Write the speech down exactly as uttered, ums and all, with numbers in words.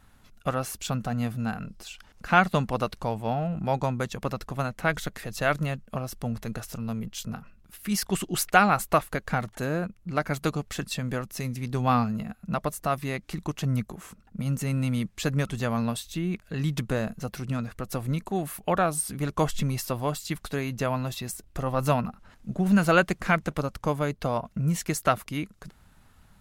oraz sprzątanie wnętrz. Kartą podatkową mogą być opodatkowane także kwiaciarnie oraz punkty gastronomiczne. Fiskus ustala stawkę karty dla każdego przedsiębiorcy indywidualnie na podstawie kilku czynników, między innymi przedmiotu działalności, liczby zatrudnionych pracowników oraz wielkości miejscowości, w której działalność jest prowadzona. Główne zalety karty podatkowej to niskie stawki,